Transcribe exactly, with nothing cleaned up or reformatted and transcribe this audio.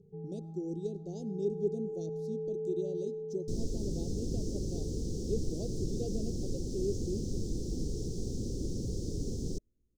ਮੈਂ ਕੋਰੀਅਰ ਦਾ ਨਿਰਵਿਘਨ ਵਾਪਸੀ ਪ੍ਰਕਿਰਿਆ ਲਈ ਚੋਖਾ ਧੰਨਵਾਦ ਨਹੀਂ ਕਰ ਸਕਦਾ। ਇਹ ਬਹੁਤ ਸੁਵਿਧਾਜਨਕ ਅਤੇ ਤੇਜ਼ ਸੀ।